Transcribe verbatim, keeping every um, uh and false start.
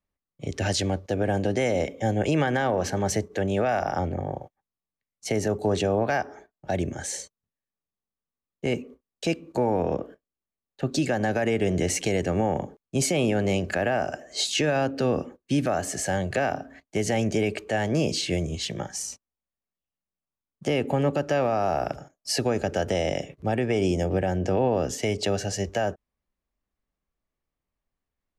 えっと、始まったブランドで、あの、今なおサマセットには、あの、製造工場があります。で、結構、時が流れるんですけれども、にせんよねんからスチュアート・ビバースさんがデザインディレクターに就任します。で、この方はすごい方で、マルベリーのブランドを成長させた